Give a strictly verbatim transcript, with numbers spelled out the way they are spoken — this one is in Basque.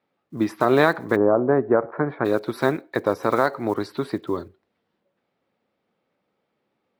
Biztanleak bere alde jartzen saiatu zen eta zergak murriztu zituen.